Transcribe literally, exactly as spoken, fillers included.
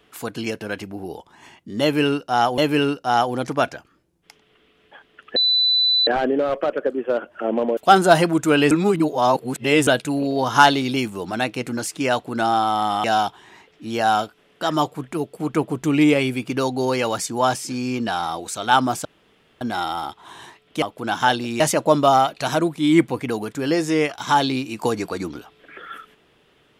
kufuatilia taratibu huo. Neville, uh, Neville uh, unatupata? Ya, ninawapata kabisa uh, mama. Kwanza hebu tueleze wa kueleza tu hali ilivyo. Manake tunasikia kuna ya, ya kama kuto, kuto kutulia hivi kidogo ya wasiwasi na usalama na kuna hali kiasi ya kwamba taharuki ipo kidogo. Tueleze hali ikoje kwa jumla.